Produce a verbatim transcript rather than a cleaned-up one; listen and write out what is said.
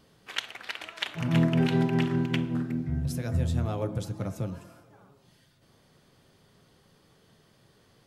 Esta canción se llama Golpes de Corazón.